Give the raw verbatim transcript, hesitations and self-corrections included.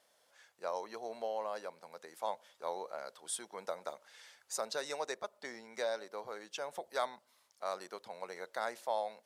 有 Yoho Mall 啦，有唔同嘅地方，有誒圖書館等等。神就係要我哋不斷嘅嚟到去將福音啊嚟到同我哋嘅街坊